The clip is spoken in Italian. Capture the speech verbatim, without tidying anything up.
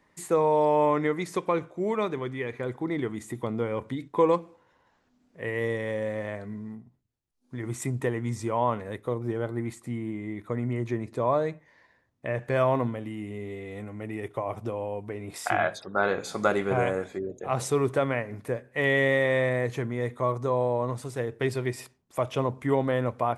visto- ne ho visto qualcuno, devo dire che alcuni li ho visti quando ero piccolo, ehm, li ho visti in televisione, ricordo di averli visti con i miei genitori, eh, però non me li, non me li ricordo Eh, benissimo. sono da, so da rivedere, Eh, fidati. assolutamente. E, cioè, mi ricordo, non so se penso che si- facciano più o meno parte